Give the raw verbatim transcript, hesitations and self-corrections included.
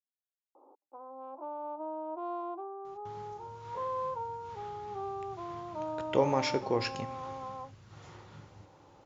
кто маши кошки